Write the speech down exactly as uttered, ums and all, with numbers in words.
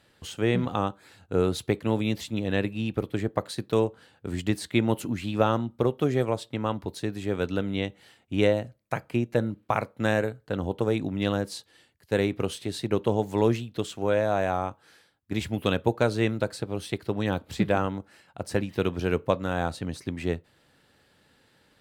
svým a s pěknou vnitřní energií, protože pak si to vždycky moc užívám, protože vlastně mám pocit, že vedle mě je taky ten partner, ten hotovej umělec, který prostě si do toho vloží to svoje a já, když mu to nepokazím, tak se prostě k tomu nějak přidám a celý to dobře dopadne a já si myslím, že